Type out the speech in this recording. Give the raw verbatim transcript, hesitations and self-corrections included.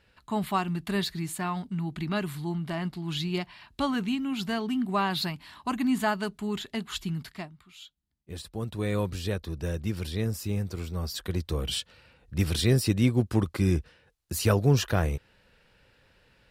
conforme transcrição no primeiro volume da antologia Paladinos da Linguagem, organizada por Agostinho de Campos. Este ponto é objeto da divergência entre os nossos escritores. Divergência digo porque, se alguns caem